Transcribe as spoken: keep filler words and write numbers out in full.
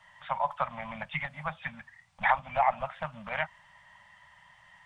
اكتر من النتيجه دي، بس الحمد لله على المكسب امبارح.